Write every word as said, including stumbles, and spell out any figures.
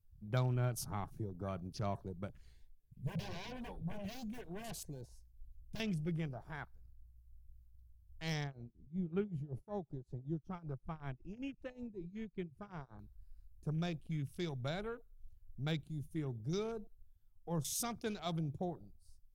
donuts. I feel God in chocolate. But you know, when you get restless, things begin to happen. And you lose your focus, and you're trying to find anything that you can find to make you feel better, make you feel good, or something of importance.